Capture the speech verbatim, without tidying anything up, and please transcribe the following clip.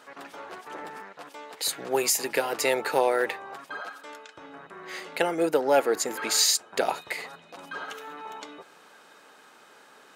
Just wasted a goddamn card. Cannot move the lever, it seems to be stuck.